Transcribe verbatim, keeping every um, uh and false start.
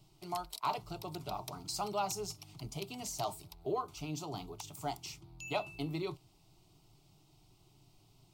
Mark, add a clip of a dog wearing sunglasses and taking a selfie, or change the language to French. Yep, in video